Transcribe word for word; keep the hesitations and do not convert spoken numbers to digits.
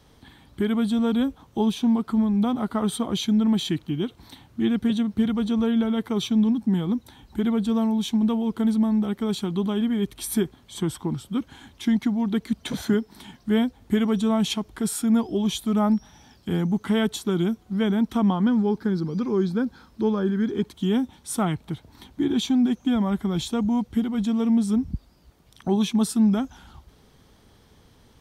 Peri bacaları oluşum bakımından akarsu aşındırma şeklidir. Bir de peri bacalarıyla alakalı şunu da unutmayalım. Peri bacaların oluşumunda volkanizmanın da arkadaşlar dolaylı bir etkisi söz konusudur. Çünkü buradaki tüfü ve peri bacaların şapkasını oluşturan e, bu kayaçları veren tamamen volkanizmadır. O yüzden dolaylı bir etkiye sahiptir. Bir de şunu da ekleyelim arkadaşlar. Bu peri bacalarımızın oluşmasında